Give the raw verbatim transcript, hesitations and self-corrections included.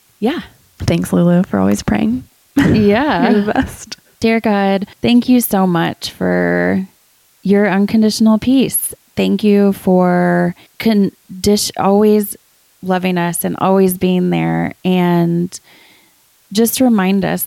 Yeah. Thanks, Lulu, for always praying. Yeah. You're the best. Dear God, thank you so much for your unconditional peace. Thank you for condi- always loving us and always being there. And just remind us